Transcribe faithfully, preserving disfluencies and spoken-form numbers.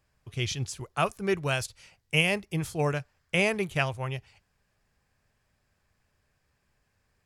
locations throughout the Midwest and in Florida and in California